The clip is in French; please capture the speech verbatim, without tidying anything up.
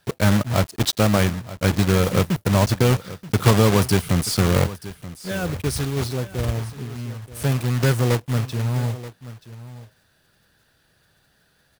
and at each time I, I did a, a, an article, the cover was different. So uh, yeah, because it was like a thing in development, you know.